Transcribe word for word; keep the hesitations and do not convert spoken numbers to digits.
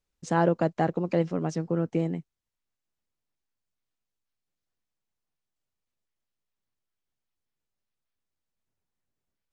usar o captar como que la información que uno tiene.